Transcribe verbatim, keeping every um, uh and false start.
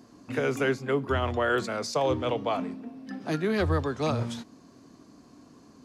because there's no ground wires and a solid metal body. I do have rubber gloves.